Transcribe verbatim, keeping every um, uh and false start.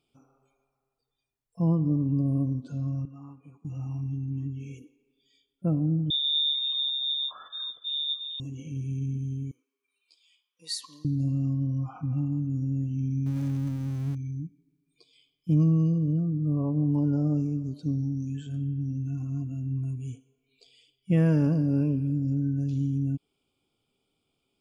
قال الله تعالى في القرآن المجيد بسم الله الرحمن الرحيم إن الله وملائكته يصلون على النبي يا أيها الذين